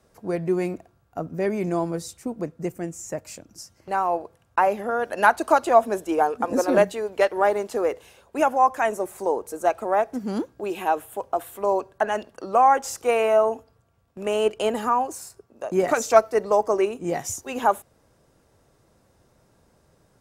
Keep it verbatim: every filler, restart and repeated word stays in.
We're doing a very enormous troop with different sections. Now, I heard, not to cut you off, Miz D, I'm, I'm going to let you get right into it. We have all kinds of floats, is that correct? Mm-hmm. We have a float, and a large scale, made in-house, yes. constructed locally. Yes. We have